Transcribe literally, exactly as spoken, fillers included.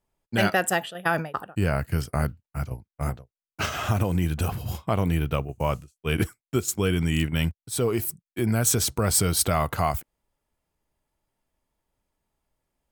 Now, I think that's actually how I made it. Yeah, because I I don't I don't I don't need a double I don't need a double pod this late this late in the evening. So if and that's espresso style coffee.